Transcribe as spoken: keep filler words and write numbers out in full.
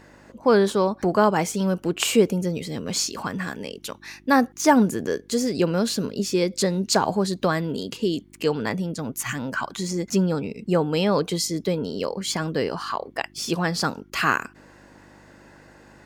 或者说不告白是因为不确定这女生有没有喜欢他的那一种。那这样子的就是有没有什么一些征兆或是端倪可以给我们男听众参考，就是金牛女有没有就是对你有相对有好感，喜欢上他。